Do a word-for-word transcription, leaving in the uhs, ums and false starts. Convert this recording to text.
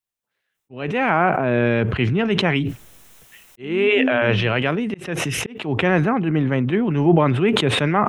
pour aider à, heu, prévenir les caries et heu, j'ai regardé des statistiques au Canada en deux mille vingt-deux, au Nouveau-Brunswick, il y a seulement